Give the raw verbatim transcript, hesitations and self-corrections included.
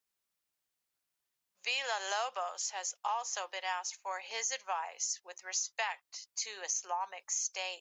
Villalobos has also been asked for his advice with respect to Islamic State.